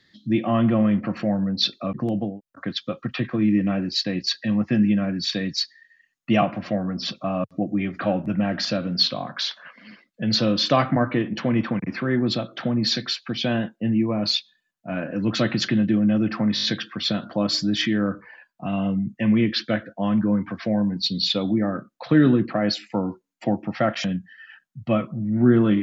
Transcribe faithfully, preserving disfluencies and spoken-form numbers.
the ongoing performance of global markets, but particularly the United States, and within the United States, the outperformance of what we have called the Mag seven stocks. And so stock market in twenty twenty-three was up twenty-six percent in the U S. Uh, it looks like it's going to do another twenty-six percent plus this year. Um, and we expect ongoing performance. And so we are clearly priced for, for perfection, but really